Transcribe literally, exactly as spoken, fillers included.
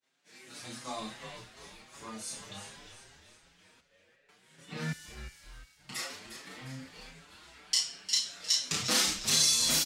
This is called Croissant.